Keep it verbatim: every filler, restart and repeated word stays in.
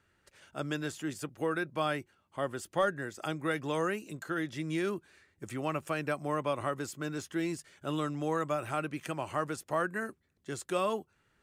A ministry supported by Harvest Partners. I'm Greg Laurie, encouraging you, if you want to find out more about Harvest Ministries and learn more about how to become a Harvest Partner, just go